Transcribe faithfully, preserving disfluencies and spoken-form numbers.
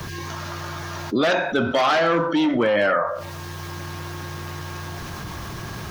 Let the buyer beware.